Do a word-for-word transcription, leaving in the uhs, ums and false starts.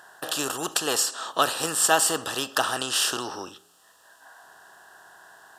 की रूथलेस और हिंसा से भरी कहानी शुरू हुई।